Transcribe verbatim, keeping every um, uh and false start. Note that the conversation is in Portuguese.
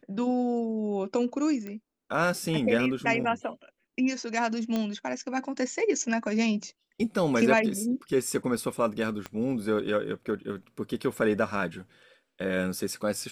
do Tom Cruise. Ah, sim, Guerra dos Mundos. Invasão. Isso, Guerra dos Mundos. Parece que vai acontecer isso, né, com a gente. Então, mas é porque, porque você começou a falar de Guerra dos Mundos, eu, eu, eu, porque eu, por que que eu falei da rádio? É, não sei se você conhece